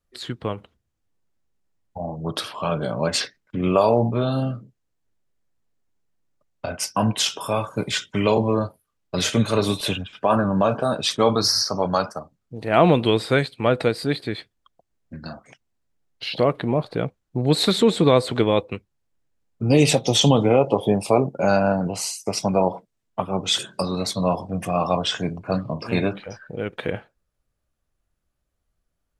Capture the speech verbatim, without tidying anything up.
Zypern. Oh, gute Frage. Aber ich glaube, als Amtssprache, ich glaube, also ich bin gerade so zwischen Spanien und Malta. Ich glaube, es ist aber Malta. Ja, Mann, du hast recht. Malta ist wichtig. Ja. Stark gemacht, ja. Wusstest du es oder hast du geraten? Nee, ich habe das schon mal gehört, auf jeden Fall, äh, dass, dass man da auch Arabisch, also dass man da auch auf jeden Fall Arabisch reden kann und redet. Okay, okay.